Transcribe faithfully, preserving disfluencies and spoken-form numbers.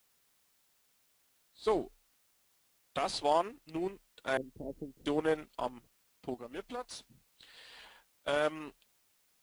So, das waren nun ein paar Funktionen am Programmierplatz. Ähm,